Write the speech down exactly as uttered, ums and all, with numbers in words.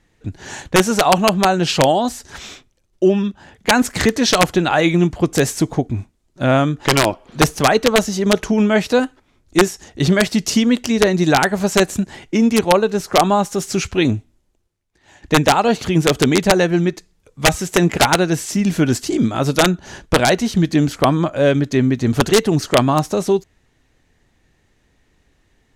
Das ist auch nochmal eine Chance, um ganz kritisch auf den eigenen Prozess zu gucken. Ähm, genau. Das Zweite, was ich immer tun möchte, ist, ich möchte die Teammitglieder in die Lage versetzen, in die Rolle des Scrum Masters zu springen. Denn dadurch kriegen sie auf der Meta-Level mit, was ist denn gerade das Ziel für das Team? Also dann bereite ich mit dem Scrum, äh, mit dem, mit dem Vertretungs-Scrum Master so